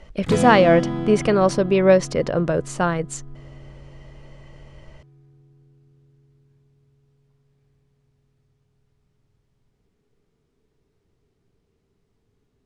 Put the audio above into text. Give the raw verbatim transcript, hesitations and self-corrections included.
If desired, these can also be roasted on both sides.